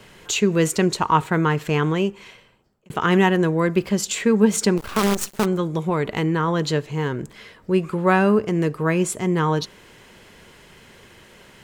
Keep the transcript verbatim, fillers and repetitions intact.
true wisdom to offer my family if I'm not in the Word, because true wisdom comes from the Lord and knowledge of Him. We grow in the grace and knowledge